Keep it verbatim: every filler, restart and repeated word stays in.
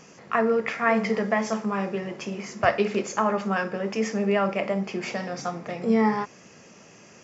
I will try to the best of my abilities, but if it's out of my abilities, maybe I'll get them tuition or something. Yeah.